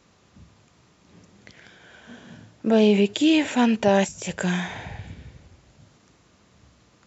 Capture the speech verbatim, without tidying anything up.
боевики фантастика